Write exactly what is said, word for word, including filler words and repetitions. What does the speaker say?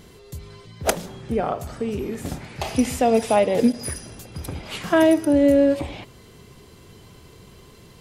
Y'all, please. He's so excited. Hi, Blue.